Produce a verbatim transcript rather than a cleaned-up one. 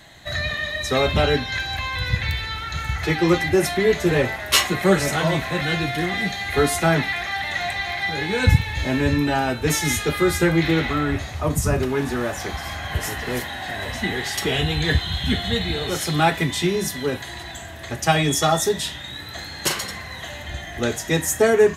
So I thought I'd take a look at this beer today. It's the first That's time all. You've had native Germany? First time. Very good. And then uh, this is the first time we did a brewery outside of Windsor, Essex. Okay. So you're expanding your, your videos. Got some mac and cheese with Italian sausage. Let's get started.